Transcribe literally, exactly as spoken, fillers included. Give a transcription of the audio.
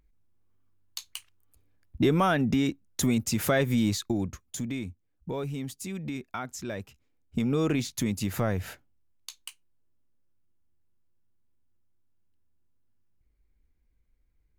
di man dey twenty-five years old today but him still dey act like him no reach twenty-five.